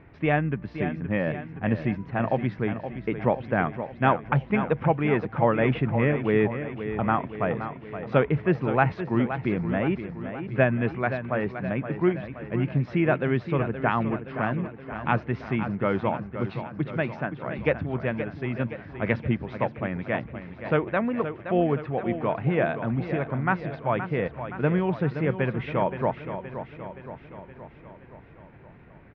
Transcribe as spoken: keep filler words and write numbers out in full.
the end of the season here, end of season ten, obviously it drops down. Now, I think there probably is a correlation here with amount of players. So if there's less groups being made, then there's less players to make the groups, and you can see that there is sort of a downward trend as this season goes on, which which makes sense, right? You get towards the end of the season, I guess people stop playing the game. So then we look forward to what we've got here, and we see like a massive spike here, but then we also see a bit of a sharp drop.